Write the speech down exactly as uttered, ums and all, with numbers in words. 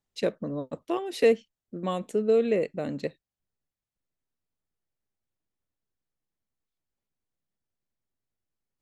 Hiç yapmadım hatta ama şey mantığı böyle bence.